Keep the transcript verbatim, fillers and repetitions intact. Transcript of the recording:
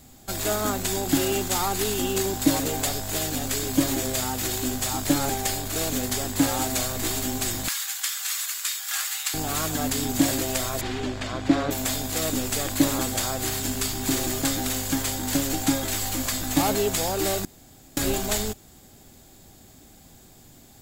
योगे भारी उतारे दर्शन आदि बाबा शंकर जटाधारी नामरी बलिहारी बाबा शंकर जटाधारी हरि बोल